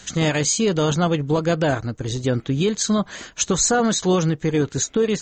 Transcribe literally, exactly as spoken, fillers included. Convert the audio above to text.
Россия должна быть благодарна президенту Ельцину, что в самый сложный период истории